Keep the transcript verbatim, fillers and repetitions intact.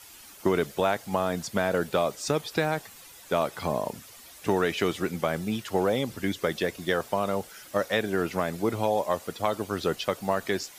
Go to black minds matter dot substack dot com. Torre Show is written by me, Torre, and produced by Jackie Garofano. Our editor is Ryan Woodhull. Our photographers are Chuck Marcus